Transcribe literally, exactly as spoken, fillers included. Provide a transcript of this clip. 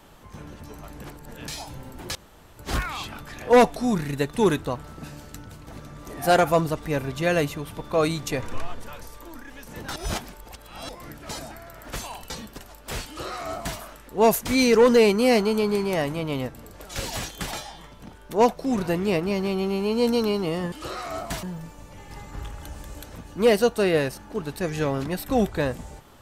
O kurde, który to? Zaraz wam zapierdzielę i się uspokoicie. O, w piruny! Nie, nie, nie, nie, nie, nie, nie, nie. O kurde, nie, nie, nie, nie, nie, nie, nie, nie, nie, nie. Nie, co to jest? Kurde, co ja wziąłem? Jaskółkę.